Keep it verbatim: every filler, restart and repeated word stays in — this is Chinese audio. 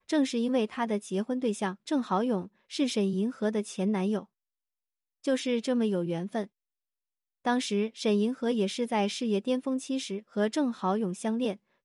正是因为他的结婚对象郑豪勇是沈银河的前男友，就是这么有缘分。当时沈银河也是在事业巅峰期时和郑豪勇相恋，